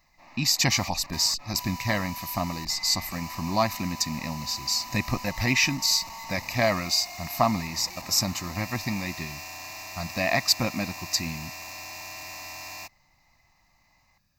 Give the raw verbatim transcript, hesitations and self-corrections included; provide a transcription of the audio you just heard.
East Cheshire Hospice has been caring for families suffering from life-limiting illnesses. They put their patients, their carers and families at the centre of everything they do, and their expert medical team